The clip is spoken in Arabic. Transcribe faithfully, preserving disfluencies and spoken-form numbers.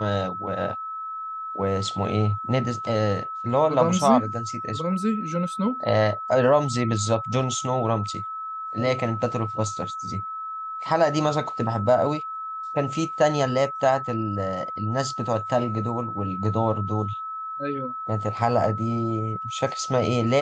و... واسمه ايه نيد آه اللي هو اللي ابو رمزي. شعر ده نسيت اسمه. رمزي جون سنو. آه رمزي بالظبط، جون سنو ورمزي، اللي هي كانت باتل اوف باسترز دي. الحلقة دي مثلا كنت بحبها قوي. كان في التانية اللي هي بتاعت ال... الناس بتوع التلج دول والجدار دول. ايوه. كانت الحلقة دي مش فاكر اسمها ايه، اللي